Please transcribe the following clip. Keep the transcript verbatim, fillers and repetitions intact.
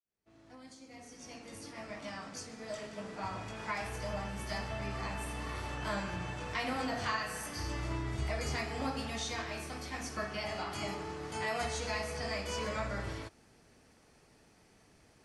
I want you guys to take this time right now to really think about Christ and what He's done for you guys. Um, I know in the past, every time I sometimes forget about Him. And I want you guys tonight to remember